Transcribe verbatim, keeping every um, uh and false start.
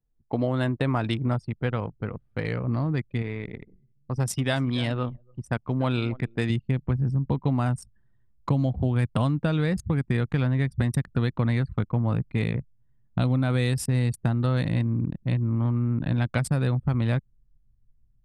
como un ente maligno así, pero, pero feo, ¿no? De que, o sea, sí da miedo. Quizá como el que te dije, pues es un poco más como juguetón tal vez, porque te digo que la única experiencia que tuve con ellos fue como de que alguna vez eh, estando en, en un, en la casa de un familiar